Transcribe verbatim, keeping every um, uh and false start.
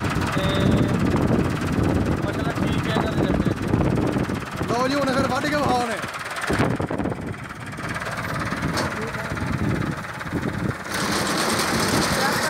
ਮਸਲਾ ਠੀਕ ਹੈ ਗੱਲ ਕਰਦੇ ਲਓ ਜੀ ਹੁਣ ਫਿਰ ਵੱਢ ਕੇ ਵਿਖਾਓ ਨੇ